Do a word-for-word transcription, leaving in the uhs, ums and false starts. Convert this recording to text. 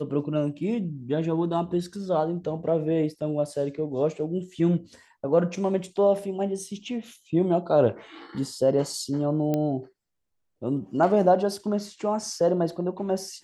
tô procurando aqui, já já vou dar uma pesquisada, então, para ver se tem alguma série que eu gosto, algum filme. Agora, ultimamente, tô afim mais de assistir filme, ó, cara. De série assim, eu não. eu- na verdade, eu comecei a assistir uma série, mas quando eu comecei